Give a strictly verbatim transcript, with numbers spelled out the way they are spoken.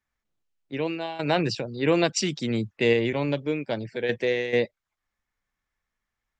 いろんな、なんでしょうね。いろんな地域に行って、いろんな文化に触れて、